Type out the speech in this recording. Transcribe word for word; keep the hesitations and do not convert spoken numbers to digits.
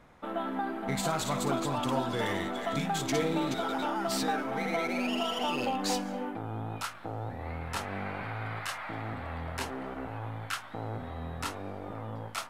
Estás bajo el control de D J Lancer Mix.